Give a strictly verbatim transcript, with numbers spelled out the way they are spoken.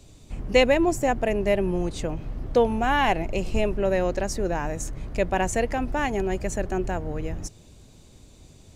Debemos de aprender mucho, tomar ejemplo de otras ciudades, que para hacer campaña no hay que hacer tanta bulla.